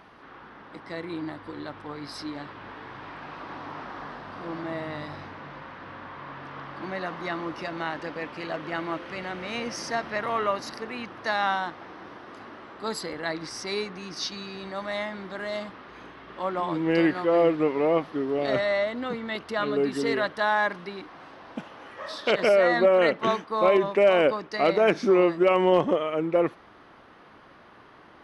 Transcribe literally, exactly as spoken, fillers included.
È carina quella poesia, come, come l'abbiamo chiamata, perché l'abbiamo appena messa, però l'ho scritta, cos'era, il sedici novembre o l'otto? Non mi ricordo proprio, guarda. Eh, noi mettiamo di sera tardi, c'è sempre eh, beh, poco, poco tempo. Adesso dobbiamo andare